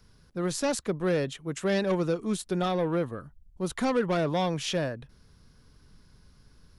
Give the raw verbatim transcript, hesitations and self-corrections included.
The Reseca Bridge, which ran over the Ust'Nala River, was covered by a long shed.